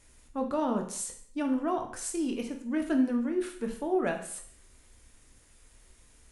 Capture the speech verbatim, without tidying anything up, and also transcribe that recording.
O gods, yon rock, see, it hath riven the roof before us.